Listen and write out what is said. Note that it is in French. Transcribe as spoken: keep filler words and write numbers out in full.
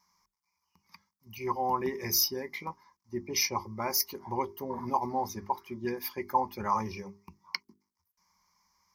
Durant les et siècles, des pêcheurs basques, bretons, normands et portugais fréquentent la région.